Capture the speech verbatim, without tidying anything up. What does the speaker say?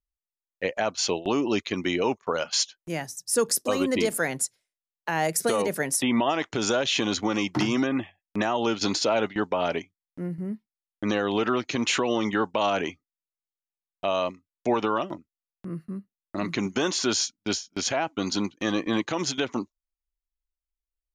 absolutely can be oppressed. Yes. So explain the difference. Uh, explain so the difference. Demonic possession is when a demon now lives inside of your body. Mm-hmm. And they're literally controlling your body um, for their own. Mm-hmm. And I'm convinced this this this happens, and, and, it, and it comes in different